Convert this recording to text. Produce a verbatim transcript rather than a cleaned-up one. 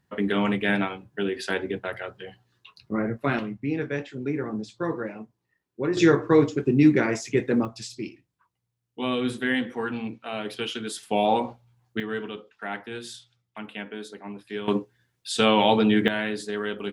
and going again. I'm really excited to get back out there. All right, and finally, being a veteran leader on this program, what is your approach with the new guys to get them up to speed? Well, it was very important, uh, especially this fall. We were able to practice on campus, like on the field. So all the new guys, they were able to